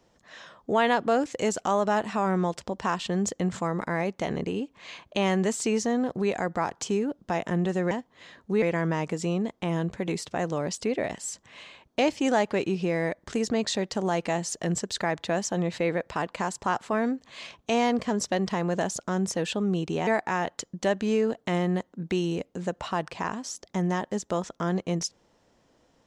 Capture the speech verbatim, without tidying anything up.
Why Not Both is all about how our multiple passions inform our identity. And this season, we are brought to you by Under the Radar, We Radar magazine, and produced by Laura Studeris. If you like what you hear, please make sure to like us and subscribe to us on your favorite podcast platform, and come spend time with us on social media. We're at W N B The Podcast, and that is both on Instagram